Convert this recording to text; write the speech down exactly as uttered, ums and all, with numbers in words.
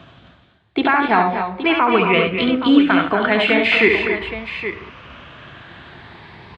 第八条，立法委员应依法公开宣示。